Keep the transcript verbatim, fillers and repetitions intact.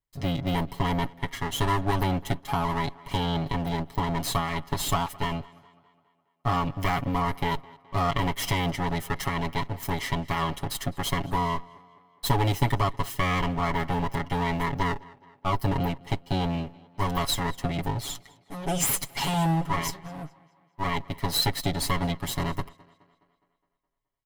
the, the employment picture. So they're willing to tolerate pain in the employment side to soften um, that market uh, in exchange really for trying to get inflation down to its two percent goal. So when you think about the Fed and why they're doing what they're doing, they're, they're ultimately picking the lesser of two evils. Least pain possible. Right, right, because sixty to seventy percent of the